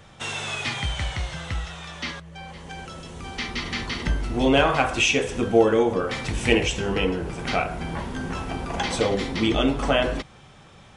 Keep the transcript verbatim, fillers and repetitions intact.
We'll now have to shift the board over to finish the remainder of the cut. So we unclamp